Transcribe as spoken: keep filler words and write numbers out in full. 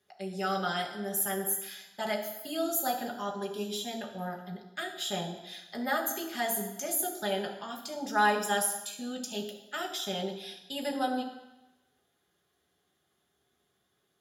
a yama in the sense that it feels like an obligation or an action, and that's because discipline often drives us to take action even when we